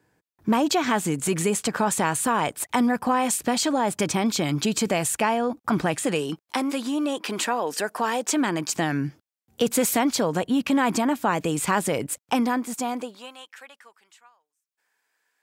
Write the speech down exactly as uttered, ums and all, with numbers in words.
Major hazards exist across our sites and require specialised attention due to their scale, complexity, and the unique controls required to manage them. It's essential that you can identify these hazards and understand the unique critical controls.